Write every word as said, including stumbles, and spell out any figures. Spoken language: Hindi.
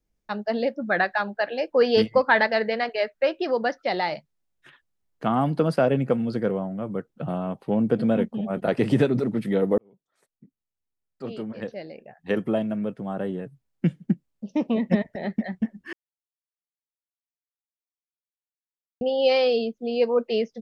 काम कर ले, तू बड़ा काम कर ले, कोई एक को खड़ा कर देना गैस पे कि वो बस चलाए। काम तो मैं सारे निकम्मों से करवाऊंगा, बट हाँ फोन पे तो मैं रखूंगा ताकि किधर उधर कुछ गड़बड़ हो तो तुम्हें चलेगा, हेल्पलाइन नंबर तुम्हारा ही है। नहीं है इसलिए वो टेस्ट